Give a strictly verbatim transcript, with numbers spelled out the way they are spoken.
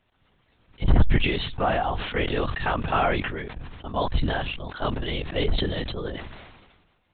It is produced by Alfredo Campari Group, a multinational company based in Italy.